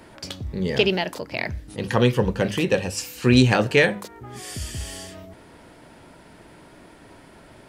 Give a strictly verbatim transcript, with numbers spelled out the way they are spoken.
yeah. getting medical care. And coming from a country that has free healthcare,